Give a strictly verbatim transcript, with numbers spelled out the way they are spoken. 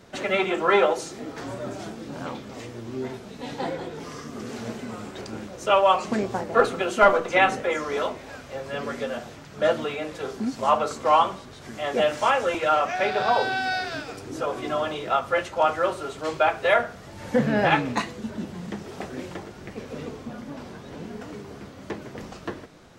Canadian reels. So um, first we're going to start with the Gaspé reel, and then we're going to medley into Lava Strong, and then finally uh, Pays de Haut. So if you know any uh, French quadrilles, there's room back there. Back.